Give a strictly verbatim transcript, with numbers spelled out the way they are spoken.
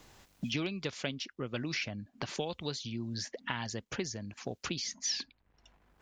During the French Revolution, the fort was used as a prison for priests.